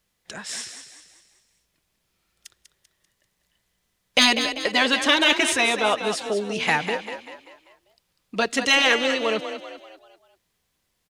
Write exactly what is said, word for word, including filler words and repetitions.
That's... And there's a ton I could say about this holy habit, but today I really want to